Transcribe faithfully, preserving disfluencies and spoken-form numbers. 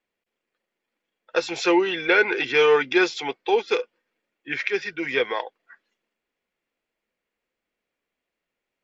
Asemsawi yellan gar urgaz d tmeṭṭut yefka-t-id ugama.